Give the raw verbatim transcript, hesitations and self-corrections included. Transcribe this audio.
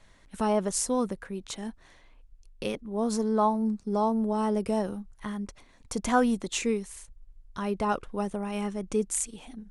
If I ever saw the creature, it was a long, long while ago, and, to tell you the truth, I doubt whether I ever did see him.